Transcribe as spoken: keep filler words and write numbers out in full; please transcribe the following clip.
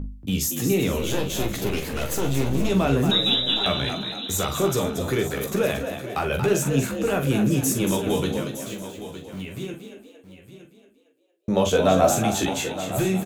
Istnieją rzeczy, których na co dzień niemal nie mamy. Zachodzą ukryte w tle, ale bez nich prawie nic nie mogłoby być. Może na nas liczyć. Wy